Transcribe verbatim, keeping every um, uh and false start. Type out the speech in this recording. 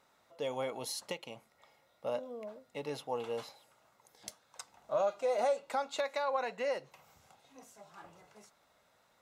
there where it was sticking, but oh. It is what it is. Okay, hey, come check out what I did. It's so hot here.